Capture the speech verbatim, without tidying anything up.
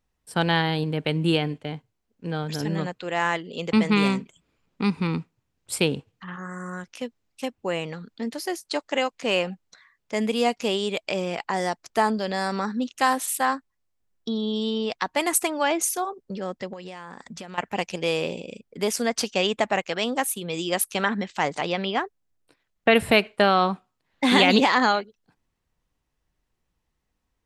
Zona independiente. No, no, Persona no. natural, Ujú, independiente. ujú, sí. Ah, qué, qué bueno. Entonces yo creo que tendría que ir eh, adaptando nada más mi casa y apenas tengo eso, yo te voy a llamar para que le des una chequeadita para que vengas y me digas qué más me falta. ¿Y amiga? Perfecto. Y ani- Ya,